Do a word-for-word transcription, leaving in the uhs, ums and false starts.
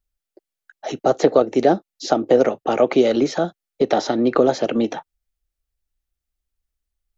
Aipatzekoak dira San Pedro parrokia-eliza eta San Nikolas ermita.